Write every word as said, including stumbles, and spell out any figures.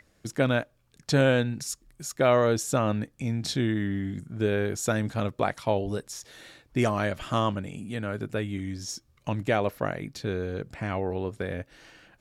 was going to turn Skaro's sun into the same kind of black hole that's the Eye of Harmony, you know, that they use on Gallifrey to power all of their